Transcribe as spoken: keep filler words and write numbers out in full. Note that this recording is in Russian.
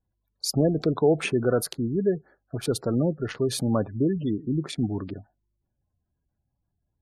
Сняли только общие городские виды, а все остальное пришлось снимать в Бельгии и Люксембурге.